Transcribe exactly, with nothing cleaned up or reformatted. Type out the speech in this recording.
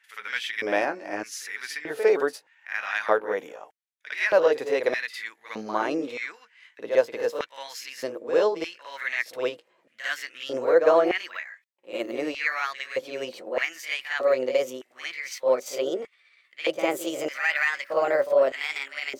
for the Michigan Man and save us in your favorites at iHeartRadio. Again, I'd like to take a minute to remind you that just because football season will be over next week doesn't mean we're going anywhere. In the new year, I'll be with you each Wednesday covering the busy winter sports scene. The Big Ten season is right around the corner for the men and women's